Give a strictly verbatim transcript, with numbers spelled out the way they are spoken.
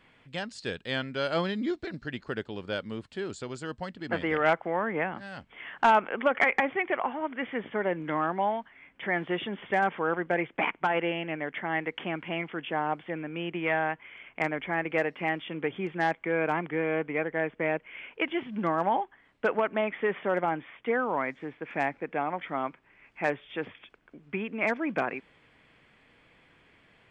against it. And uh, oh, and you've been pretty critical of that move, too. So was there a point to be made? Of the Iraq War, yeah. yeah. Um, look, I, I think that all of this is sort of normal transition stuff where everybody's backbiting and they're trying to campaign for jobs in the media and they're trying to get attention, but he's not good, I'm good, the other guy's bad. It's just normal. But what makes this sort of on steroids is the fact that Donald Trump has just beaten everybody.